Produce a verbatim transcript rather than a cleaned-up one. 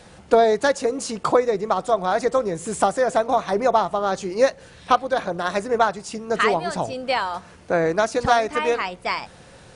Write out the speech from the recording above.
对，在前期亏的已经把它赚回来，而且重点是撒塞的三矿还没有办法放下去，因为他部队很难，还是没办法去清那只王虫。还没有清掉。对，那现在这边还在。